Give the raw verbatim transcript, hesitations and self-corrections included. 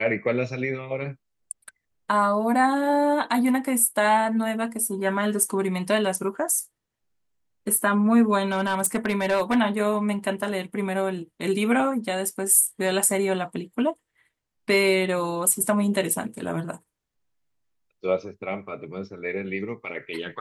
¿Y cuál ha salido ahora? Ahora hay una que está nueva que se llama El descubrimiento de las brujas. Está muy bueno, nada más que primero, bueno, yo me encanta leer primero el, el libro y ya después veo la serie o la película, pero sí está muy interesante, la verdad. Tú haces trampa, te pones a leer el libro para que ya